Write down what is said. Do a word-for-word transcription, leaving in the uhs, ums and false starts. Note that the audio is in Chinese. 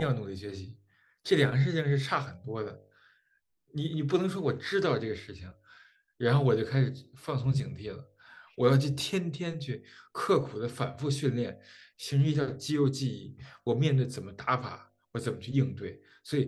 要努力学习，这两个事情是差很多的。你你不能说我知道这个事情，然后我就开始放松警惕了。我要去天天去刻苦的反复训练，形成一条肌肉记忆。我面对怎么打法，我怎么去应对。所以